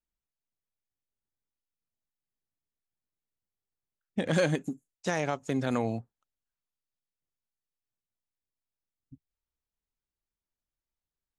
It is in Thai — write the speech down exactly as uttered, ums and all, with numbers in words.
เออใช่ครับเป็นธนู